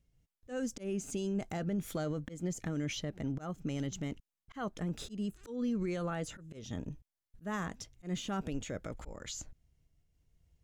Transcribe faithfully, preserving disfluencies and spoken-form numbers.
Those days seeing the ebb and flow of business ownership and wealth management helped Ankiti fully realize her vision. That and a shopping trip, of course.